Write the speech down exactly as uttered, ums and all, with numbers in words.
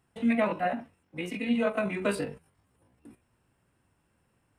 इसमें क्या होता है, बेसिकली जो आपका म्यूकस है